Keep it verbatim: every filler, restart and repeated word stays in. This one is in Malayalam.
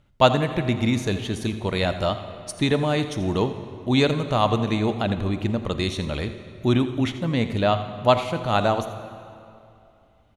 പതിനെട്ട് ഡിഗ്രി സെൽഷ്യസിൽ കുറയാത്ത സ്ഥിരമായ ചൂടോ ഉയർന്ന താപനിലയോ അനുഭവിക്കുന്ന പ്രദേശങ്ങളെ ഒരു ഉഷ്ണമേഖലാ വർഷ കാലാവസ്ഥ